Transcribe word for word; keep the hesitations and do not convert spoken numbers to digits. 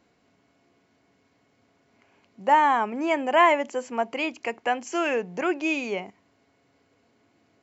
да мне нравится смотреть как танцуют другие